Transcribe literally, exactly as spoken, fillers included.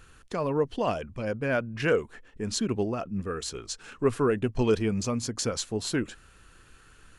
Galla replied by a bad joke in suitable Latin verses, referring to Politian's unsuccessful suit.